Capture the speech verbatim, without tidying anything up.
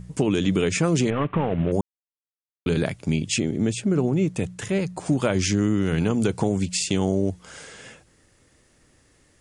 pour le libre-échange et encore moins le lac Meach. M. Mulroney était très courageux, un homme de conviction.